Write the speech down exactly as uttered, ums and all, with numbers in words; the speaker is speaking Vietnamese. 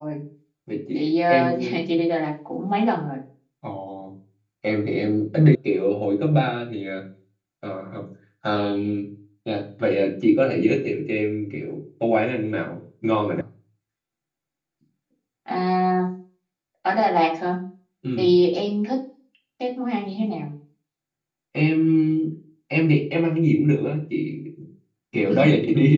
thôi. Vậy chị chị ờ, em chị đi Đà Lạt cũng mấy lần rồi. ồ, em thì em ít đi, kiểu hồi cấp ba thì ờ ờ, không. Ờ, dạ. Vậy ờ, chị có thể giới thiệu cho em kiểu có quán ăn nào ngon ở đây? À, ở Đà Lạt hả? Ừ. Thì em thích các món ăn như thế nào? em em thì em ăn cái gì cũng được á chị, kiểu đó giờ chị đi